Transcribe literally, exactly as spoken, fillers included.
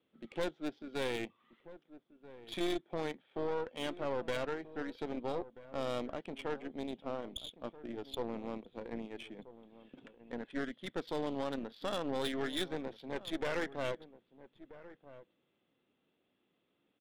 because this is a two point four amp hour battery, thirty-seven volt, um, I can charge it many times off the uh, Sol-in-One without any issue. And if you were to keep a Sol-in-One in the sun while you were using this and had two battery packs,